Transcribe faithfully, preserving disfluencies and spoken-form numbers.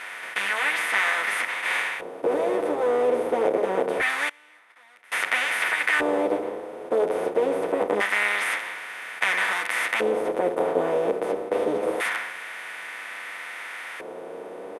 yourselves. Live lives that naturally space for God, hold space for others, and hold space for quiet peace.